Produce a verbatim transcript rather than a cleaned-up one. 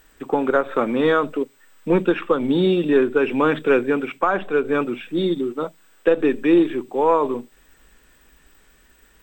de congraçamento, muitas famílias, as mães trazendo, os pais trazendo os filhos, né? Até bebês de colo.